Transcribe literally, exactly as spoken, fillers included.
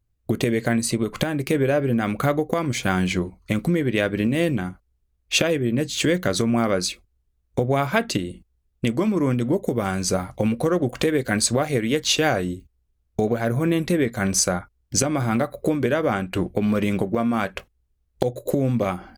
gutebekanisiibwe kutandika ebiro abiri na mukaaga kwa mushanju enkumi ibiri abiri n'ena shaha ibiri n'ekicweka z'omwabazyo. Obwahati nigwo murundi gw'okubanza omukoro gukutebekanisibwa aheeru y'ekishaayi obwe hariho n'entebekanisa z'amahanga kukumbira abantu omu muringo gw'amaato. Okukumba